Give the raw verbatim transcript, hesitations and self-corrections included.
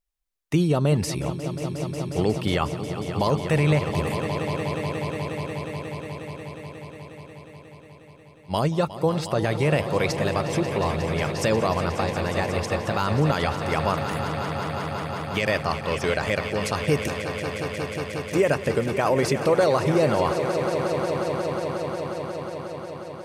Tiia Mensio. Lukija Valtteri Lehtinen. Maija, Konsta ja Jere koristelevat suklaamunia seuraavana päivänä järjestettävää munajahtia varten. Jere tahtoo syödä herkkunsa heti. Tiedättekö, mikä olisi todella hienoa?